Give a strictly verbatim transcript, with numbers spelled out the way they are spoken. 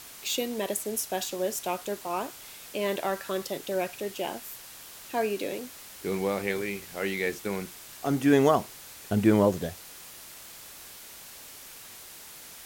Action Medicine Specialist, Doctor Bott, and our Content Director, Jeff. How are you doing? Doing well, Haley. How are you guys doing? I'm doing well. I'm doing well today.